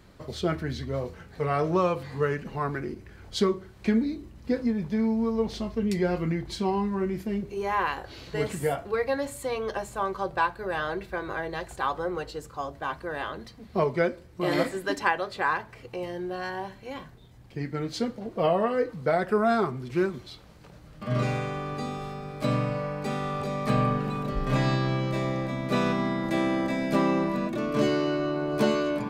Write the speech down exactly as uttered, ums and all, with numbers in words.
a couple centuries ago, but I love great harmony. So can we get you to do a little something? You have a new song or anything? Yeah. This, what you got? We're going to sing a song called Back Around from our next album, which is called Back Around. Okay. Well, and this is the title track, and uh, yeah. Keeping it simple. All right, Back Around, the Gems.